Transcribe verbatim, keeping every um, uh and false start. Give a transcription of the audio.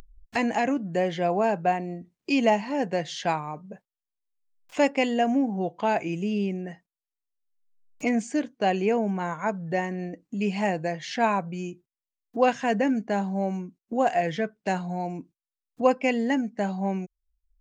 أن أرد جوابا إلى هذا الشعب، فكلموه قائلين: إن صرت اليوم عبدا لهذا الشعب وخدمتهم وأجبتهم وكلمتهم